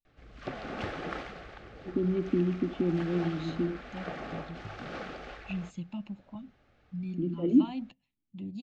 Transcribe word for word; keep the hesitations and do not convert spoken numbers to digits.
Tu connais pays que tu aimerais visiter? Je ne sais pas pourquoi, mais la L'Italie? vibe de